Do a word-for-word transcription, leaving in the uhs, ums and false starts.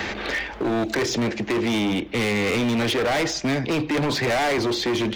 o crescimento que teve é, em Minas Gerais, né, em termos reais, ou seja,